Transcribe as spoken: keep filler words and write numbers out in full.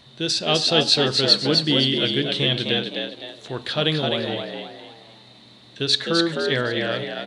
This outside surface would be a good candidate for cutting away this curved area